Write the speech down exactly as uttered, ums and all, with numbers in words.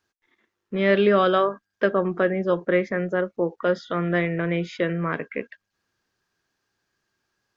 Nearly all of the company's operations are focused on the Indonesian market.